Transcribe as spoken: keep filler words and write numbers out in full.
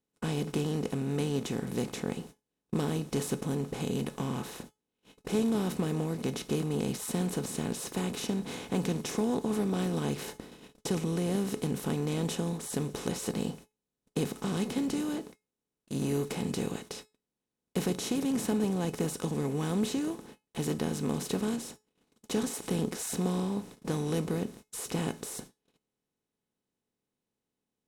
I had gained a major victory. My discipline paid off. Paying off my mortgage gave me a sense of satisfaction and control over my life to live in financial simplicity. If I can do it, you can do it. If achieving something like this overwhelms you, as it does most of us, just think small, deliberate steps.